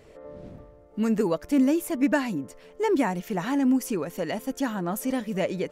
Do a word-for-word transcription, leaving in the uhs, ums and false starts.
منذ وقت ليس ببعيد لم يعرف العالم سوى ثلاثة عناصر غذائية